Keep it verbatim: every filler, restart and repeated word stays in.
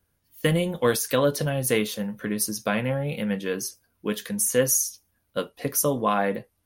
Thinning or skeletonization produces binary images which consist of pixel-wide